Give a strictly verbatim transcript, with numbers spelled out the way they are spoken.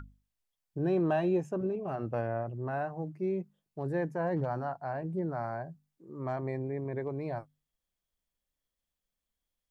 नहीं, मैं ये सब नहीं मानता यार। मैं हूँ कि मुझे चाहे गाना आए कि ना आए, मैं मेनली मेरे को नहीं आता।